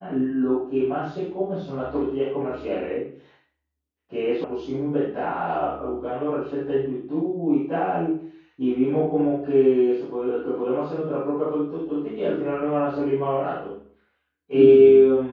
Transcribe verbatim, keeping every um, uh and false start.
Lo que más se come son las tortillas comerciales, ¿eh? Que eso pusimos a inventar, buscando recetas en YouTube y tal, y vimos como que, se pod- que podemos hacer nuestra propia to- tortilla y al final nos iban a salir más barato. Eh,